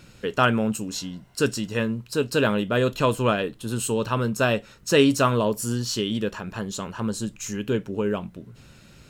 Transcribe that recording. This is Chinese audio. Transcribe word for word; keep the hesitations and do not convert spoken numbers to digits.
对，大联盟主席这几天这这两个礼拜又跳出来，就是说他们在这一张劳资协议的谈判上，他们是绝对不会让步。